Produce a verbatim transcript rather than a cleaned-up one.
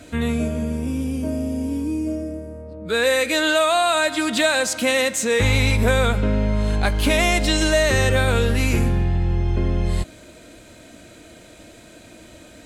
Begging, Lord, you just can't take her. I can't just let her leave.